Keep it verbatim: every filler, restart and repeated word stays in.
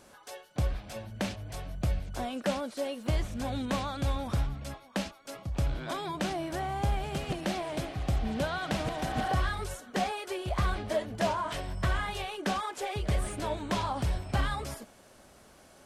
I ain't gonna take this no more, no. Oh, baby, yeah. No, no. Bounce, baby, out the door. I ain't gonna take this no more. Bounce.